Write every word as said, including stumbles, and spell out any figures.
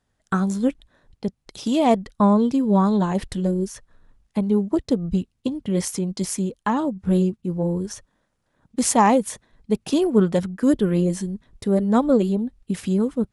answered that he had only one life to lose, and it would be interesting to see how brave he was. Besides, the king would have good reason to annul him if he overcame.